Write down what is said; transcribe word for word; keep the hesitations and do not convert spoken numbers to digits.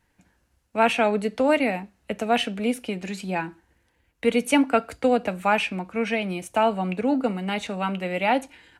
Ваша аудитория — это ваши близкие друзья. Перед тем, как кто-то в вашем окружении стал вам другом и начал вам доверять,